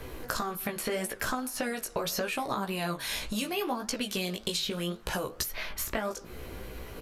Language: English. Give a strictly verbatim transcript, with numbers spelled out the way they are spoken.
conferences, concerts, or social audio, you may want to begin issuing P O Ps, spelled